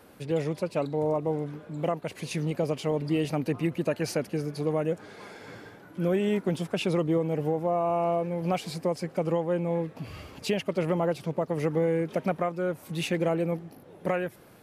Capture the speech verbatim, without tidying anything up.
źle rzucać, albo, albo bramkarz przeciwnika zaczął odbijać nam te piłki, takie setki zdecydowanie. No i końcówka się zrobiła nerwowa. No, w naszej sytuacji kadrowej no, ciężko też wymagać od chłopaków, żeby tak naprawdę dzisiaj grali no, prawie